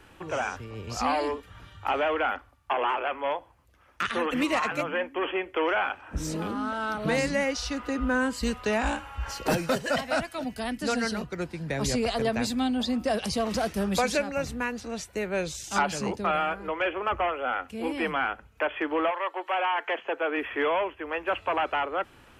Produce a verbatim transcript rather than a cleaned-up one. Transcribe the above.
Sí. El, a veure, l'Àdamo... Ah, mira, aquest... manos en tu cintura. Sí. Ah, me deixo-te más si te ha... A veure com ho cantes, no, no, no, que no tinc veu. O sigui, ja allà misma no sent... Això els altres posa'm les mans les teves... Ah, sí. uh, només una cosa, Què? última, que si voleu recuperar aquesta tradició, els diumenges per la tarda,